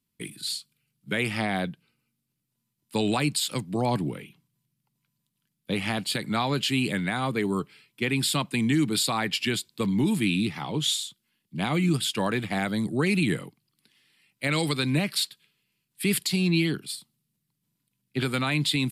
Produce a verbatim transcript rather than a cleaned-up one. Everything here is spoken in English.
They had the lights of Broadway. They had technology, and now they were getting something new besides just the movie house. Now you started having radio. And over the next fifteen years, into the nineteen